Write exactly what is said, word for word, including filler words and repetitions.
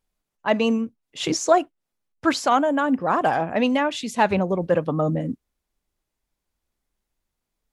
I mean, she's like persona non grata. I mean, now she's having a little bit of a moment.